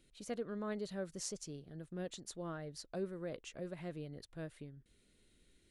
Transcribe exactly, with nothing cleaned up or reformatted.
She said it reminded her of the city and of merchants' wives, over-rich, over-heavy in its perfume.